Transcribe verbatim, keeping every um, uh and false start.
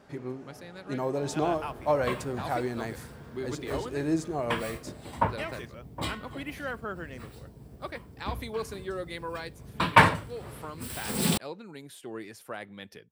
people, Am I saying that right? you know, that it's not Alfie. all right to Alfie? carry a knife. Okay. With, with it's, it's, it is not all right. Is yeah, I'll say so. I'm okay. pretty sure I've heard her name before. Okay, Alfie Wilson at Eurogamer writes, from Fat. Elden Ring's story is fragmented.